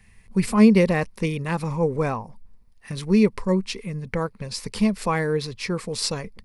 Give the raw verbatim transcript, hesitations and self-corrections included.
We find it at the Navajo Well. As we approach in the darkness, the campfire is a cheerful sight.